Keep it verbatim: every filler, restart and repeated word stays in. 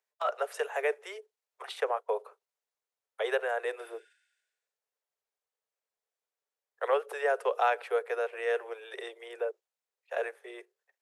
آه، نفس الحاجات دي ماشيه مع كوكا، بعيدا عن انه انا قلت دي هتوقعك شويه كده، الريال والاي ميلان مش عارف ايه.